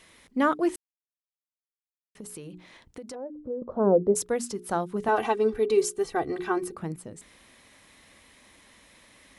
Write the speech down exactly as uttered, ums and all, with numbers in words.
Notwithstanding the dark blue cloud dispersed itself without having produced the threatened consequences.